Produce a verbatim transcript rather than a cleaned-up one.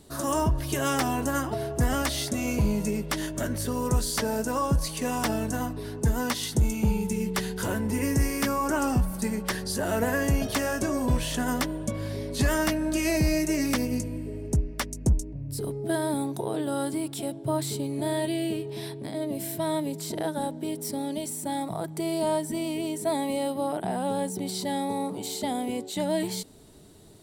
خوب کردم نشنیدی، من تو رو صدات کردم نشنیدی، خندیدی و رفتی سر این که دورشم جنگیدی. تو به من قول دادی که باشی نری، نمیفهمی چقدر بی تو نیستم عادی عزیزم. یه بار عوض میشم و میشم یه جایش